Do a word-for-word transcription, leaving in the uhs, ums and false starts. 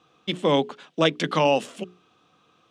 folk like to call